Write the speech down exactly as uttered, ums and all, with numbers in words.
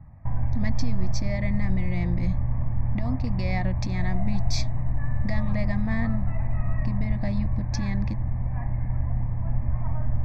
ma tye i wi cere nam Irembe dong kigero tyen abic gang lega man kibedo ka yubo tyengi.